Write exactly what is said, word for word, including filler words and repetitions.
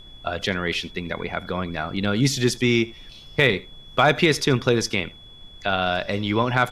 uh, generation thing that we have going now. You know, it used to just be, hey, buy a P S two and play this game, uh, and you won't have